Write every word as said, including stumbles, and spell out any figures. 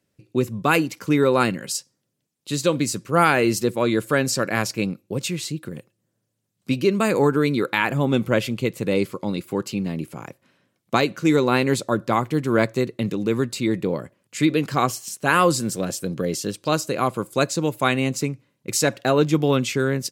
with Byte clear aligners. Just don't be surprised if all your friends start asking, what's your secret? Begin by ordering your at-home impression kit today for only fourteen ninety-five dollars. Byte clear aligners are doctor-directed and delivered to your door. Treatment costs thousands less than braces, plus they offer flexible financing, accept eligible insurance,